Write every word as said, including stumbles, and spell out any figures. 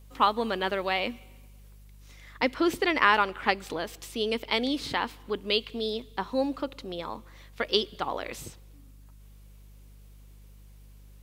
problem another way. I posted an ad on Craigslist seeing if any chef would make me a home-cooked meal for eight dollars.